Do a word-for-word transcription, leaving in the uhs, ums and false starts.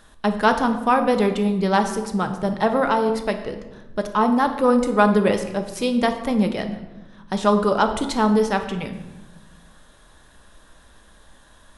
I've gotten far better during the last six months than ever I expected, but I'm not going to run the risk of seeing that thing again. I shall go up to town this afternoon.